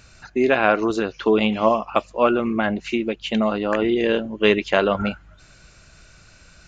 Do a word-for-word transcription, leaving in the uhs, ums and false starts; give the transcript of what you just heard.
تحقیر هر روزه، توهین‌ها، افعال منفی و کنایه‌های غیرکلامی.